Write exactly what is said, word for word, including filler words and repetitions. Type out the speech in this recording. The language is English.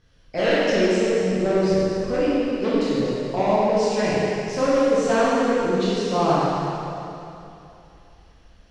Eric takes it and blows, putting into it all his strength, so that the sound of it reaches far.